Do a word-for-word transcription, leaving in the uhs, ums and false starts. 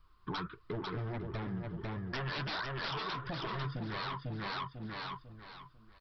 Like, it, it would have been, been, been, been, been, been, been, been, been, been, been, been, been, been,